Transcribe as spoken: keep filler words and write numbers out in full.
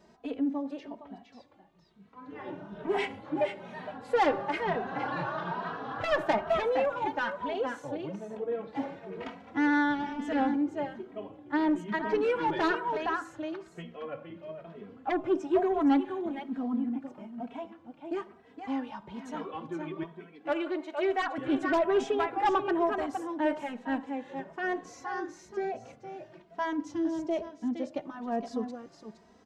It involves it chocolate. Involves chocolate. so, so perfect. Can you hold that, please? That, please? And, and, uh, and, and can you hold that, please? That, please? Oh, Peter, you go on then. You go on then. Go on your next bit. Okay? Okay? Yeah. Yeah. There we are, Peter. No, I'm doing it with doing it. Oh, you're going to do that with Peter. Right, Rishi, right, come up and hold this. Okay, okay, fantastic. Fantastic. I'll just get my words sorted.